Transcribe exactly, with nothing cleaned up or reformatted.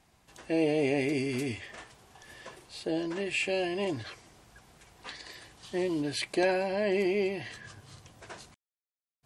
Hey, hey, hey, sun is shining in the sky.